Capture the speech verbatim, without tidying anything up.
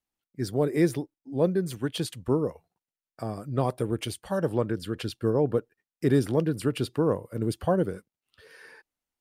is what is London's richest borough. Uh, not the richest part of London's richest borough, but it is London's richest borough, and it was part of it.